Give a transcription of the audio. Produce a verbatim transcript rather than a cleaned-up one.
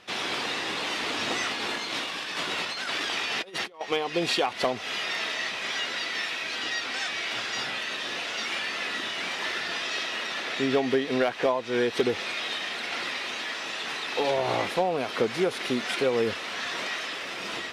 It's got me, I've been shat on. These unbeaten records are here today. Oh, if only I could just keep still here.